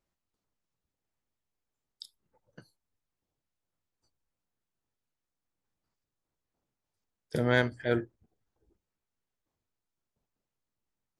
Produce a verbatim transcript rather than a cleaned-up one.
تمام، حلو.